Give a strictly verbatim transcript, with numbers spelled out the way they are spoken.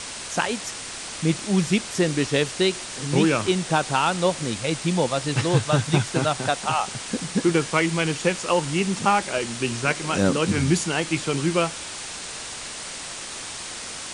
Zeit mit U siebzehn beschäftigt. Nicht oh ja. in Katar, noch nicht. Hey Timo, was ist los? Was fliegst du nach Katar? Du, das frage ich meine Chefs auch jeden Tag eigentlich. Ich sage immer, ja. Leute, wir müssen eigentlich schon rüber.